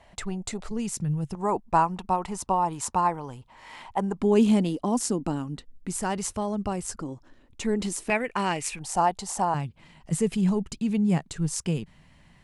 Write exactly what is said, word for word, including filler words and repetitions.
between two policemen with a rope bound about his body spirally, and the boy Henny, also bound, beside his fallen bicycle, turned his ferret eyes from side to side, as if he hoped even yet to escape.